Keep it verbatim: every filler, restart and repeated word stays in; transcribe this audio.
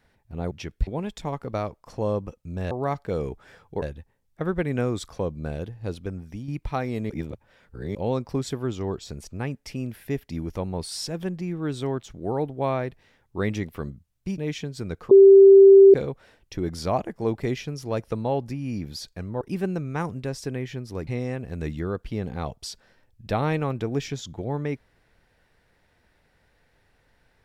and I want to talk about Club Med Morocco, or Med. Everybody knows Club Med has been the pioneer all-inclusive resort since nineteen fifty, with almost seventy resorts worldwide, ranging from beach nations in the Caribbean to exotic locations like the Maldives, and more, even the mountain destinations like Japan and the European Alps. Dine on delicious gourmet